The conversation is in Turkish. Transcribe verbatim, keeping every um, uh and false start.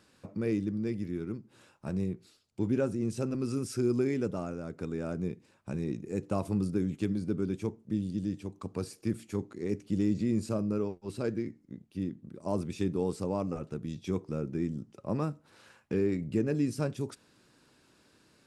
yapma eğilimine giriyorum. Hani bu biraz insanımızın sığlığıyla da alakalı yani. Hani etrafımızda, ülkemizde böyle çok bilgili, çok kapasitif, çok etkileyici insanlar olsaydı, ki az bir şey de olsa varlar tabii, hiç yoklar değil ama e, genel insan çok